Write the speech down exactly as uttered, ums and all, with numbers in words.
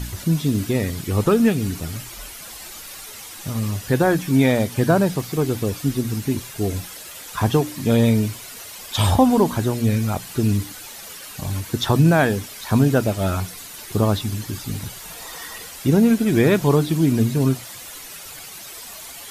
숨진 게 여덟 명입니다. 어, 배달 중에 계단에서 쓰러져서 숨진 분도 있고, 가족여행, 처음으로 가족여행을 앞둔 어, 그 전날 잠을 자다가 돌아가신 분도 있습니다. 이런 일들이 왜 벌어지고 있는지 오늘